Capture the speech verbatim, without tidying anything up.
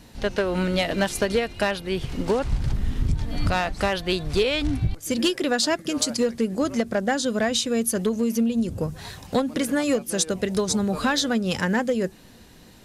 Это у меня на столе каждый год, каждый день. Сергей Кривошапкин четвертый год для продажи выращивает садовую землянику. Он признается, что при должном ухаживании она дает